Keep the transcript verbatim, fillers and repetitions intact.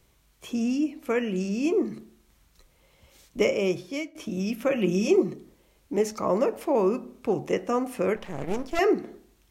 Tid for lin. Det er ikke tid for lin. Vi skal nok få opp potetene før tæren kommer.